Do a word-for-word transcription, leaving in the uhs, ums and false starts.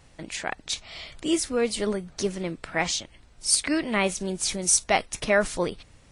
and trudge. These words really give an impression. Scrutinize means to inspect carefully,